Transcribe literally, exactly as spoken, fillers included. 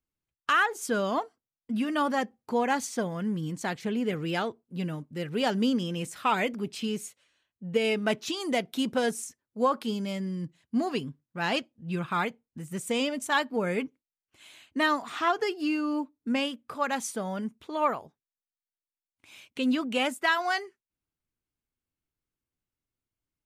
Also, you know that corazón means actually the real, you know, the real meaning is heart, which is the machine that keeps us walking and moving, right? Your heart is the same exact word. Now, how do you make corazón plural? Can you guess that one?